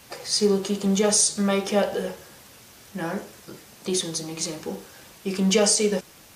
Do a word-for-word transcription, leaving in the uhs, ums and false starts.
See, look, you can just make out the, no, this one's an example. You can just see the